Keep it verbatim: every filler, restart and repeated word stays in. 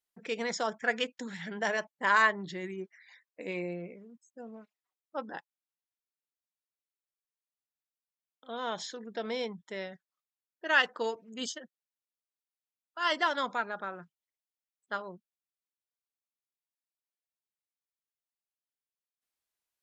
Anche, che ne so, il traghetto per andare a Tangeri, e, insomma, vabbè. Ah, assolutamente. Però ecco, dice... Vai, no, no, parla, parla. Stavo...